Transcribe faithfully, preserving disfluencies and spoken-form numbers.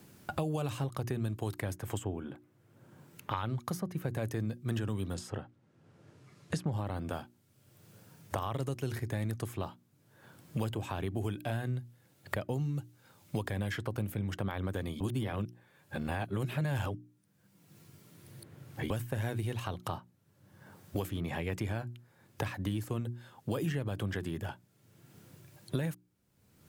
أول حلقة من بودكاست فصول عن قصة فتاة من جنوب مصر اسمها راندا. تعرضت للختان طفلة وتحاربه الآن كأم وكناشطة في المجتمع المدني. وديع نائل حناه. بث هذه الحلقة وفي نهايتها تحديث وإجابات جديدة. لا يف...